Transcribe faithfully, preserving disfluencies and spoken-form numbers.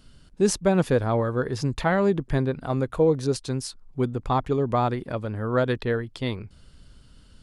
This benefit, however, is entirely dependent on the coexistence with the popular body of an hereditary king.